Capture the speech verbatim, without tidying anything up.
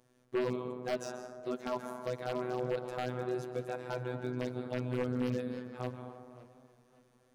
Bro, that's, look how, like, I don't know what time it is, but that had to have been like under a minute. How